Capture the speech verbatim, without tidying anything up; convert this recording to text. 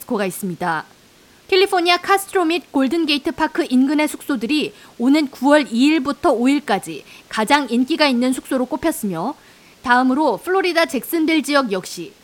가 있습니다. 캘리포니아 카스트로 및 골든게이트 파크 인근의 숙소들이 오는 구월 이일부터 오일까지 가장 인기가 있는 숙소로 꼽혔으며 다음으로 플로리다 잭슨빌 지역 역시